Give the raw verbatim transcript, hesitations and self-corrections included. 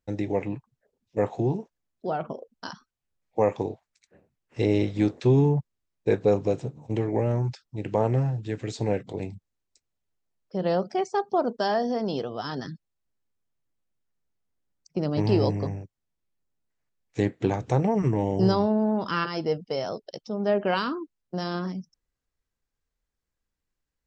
Andy Warhol. Warhol. Warhol. Ah. Warhol. Eh, U two, The Velvet Underground, Nirvana, Jefferson Airplane. Creo que esa portada es de Nirvana, si no me equivoco. Mm, ¿de plátano? No. No, ay, The Velvet Underground. No.